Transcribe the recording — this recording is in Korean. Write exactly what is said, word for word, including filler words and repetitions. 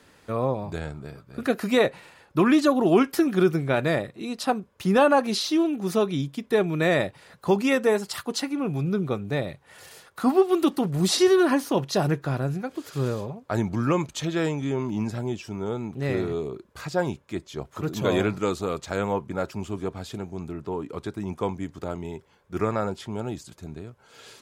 네, 네, 네. 그러니까 그게 논리적으로 옳든 그러든 간에 이게 참 비난하기 쉬운 구석이 있기 때문에 거기에 대해서 자꾸 책임을 묻는 건데 그 부분도 또 무시를 할 수 없지 않을까라는 생각도 들어요. 아니 물론 최저임금 인상이 주는 네. 그 파장이 있겠죠. 그렇죠. 그러니까 예를 들어서 자영업이나 중소기업 하시는 분들도 어쨌든 인건비 부담이 늘어나는 측면은 있을 텐데요.